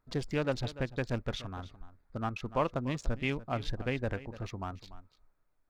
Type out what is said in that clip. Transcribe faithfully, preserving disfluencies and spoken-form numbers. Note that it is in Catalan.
Gestió dels aspectes del personal, donant suport administratiu al Servei de Recursos Humans.